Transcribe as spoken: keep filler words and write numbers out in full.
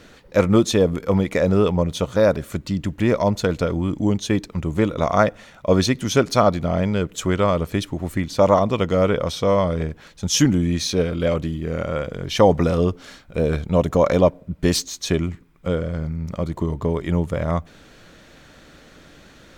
er du nødt til, at, om ikke andet, at monitorere det, fordi du bliver omtalt derude, uanset om du vil eller ej. Og hvis ikke du selv tager din egen Twitter- eller Facebook-profil, så er der andre, der gør det, og så øh, sandsynligvis øh, laver de øh, sjov blade, øh, når det går allerbedst til, øh, og det kunne jo gå endnu værre.